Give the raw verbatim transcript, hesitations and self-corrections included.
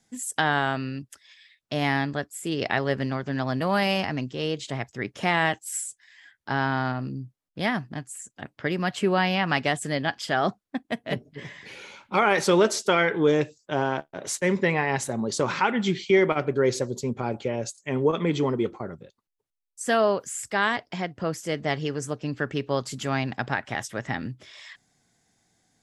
Um, and let's see, I live in Northern Illinois. I'm engaged. I have three cats. Um, yeah, that's pretty much who I am, I guess, in a nutshell. All right. So let's start with uh, same thing I asked Emily. So how did you hear about the Grace seventeen podcast and what made you want to be a part of it? So Scott had posted that he was looking for people to join a podcast with him.